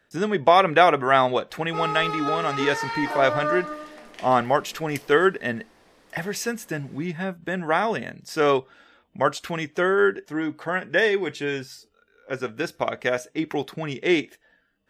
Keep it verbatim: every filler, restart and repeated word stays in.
So then we bottomed out at around, what, twenty-one ninety-one on the S and P five hundred on March twenty-third. And ever since then, we have been rallying. So March twenty-third through current day, which is, as of this podcast, April twenty-eighth,